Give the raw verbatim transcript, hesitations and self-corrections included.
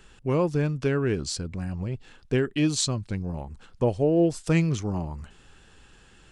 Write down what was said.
"Well, then, there is," said Lamley. "There is something wrong. The whole thing's wrong."